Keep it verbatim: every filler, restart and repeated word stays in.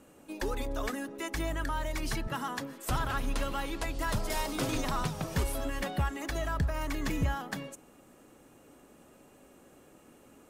गोरी तौने उत्ते चेन मारे लिश कहा सारा ही गवाई बैठा चैन इंडिया हुस्न रकाने तेरा पैन इंडिया।